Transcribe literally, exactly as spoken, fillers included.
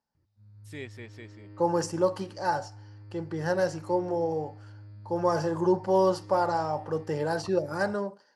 Sí, sí, sí, sí. Como estilo Kick-Ass, que empiezan así como, como a hacer grupos para proteger al ciudadano